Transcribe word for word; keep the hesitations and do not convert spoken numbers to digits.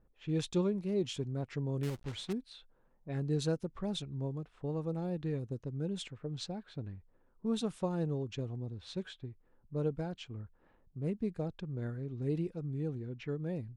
She is still engaged in matrimonial pursuits, and is at the present moment full of an idea that the minister from Saxony, who is a fine old gentleman of sixty, but a bachelor, may be got to marry Lady Amelia Germain.